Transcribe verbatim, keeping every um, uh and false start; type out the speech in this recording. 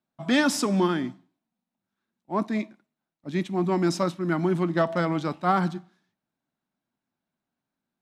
Bênção, mãe. Ontem a gente mandou uma mensagem para minha mãe, vou ligar para ela hoje à tarde.